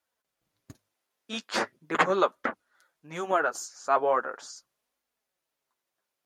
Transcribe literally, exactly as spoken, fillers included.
Each developed numerous suborders.